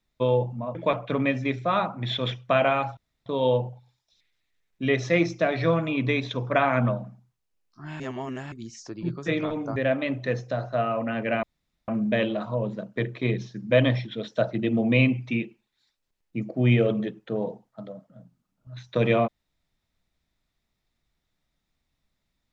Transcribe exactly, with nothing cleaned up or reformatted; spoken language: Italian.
ma quattro mesi fa mi sono sparato le sei stagioni dei Soprano. Eh, non hai visto di che cosa tratta? Veramente è stata una gran bella cosa, perché sebbene ci sono stati dei momenti in cui ho detto, Madonna, la storia